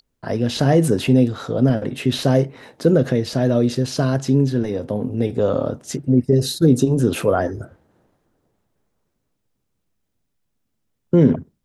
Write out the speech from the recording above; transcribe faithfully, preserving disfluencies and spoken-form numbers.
拿一个筛子去那个河那里去筛，真的可以筛到一些沙金之类的东，那个金那些碎金子出来的。嗯。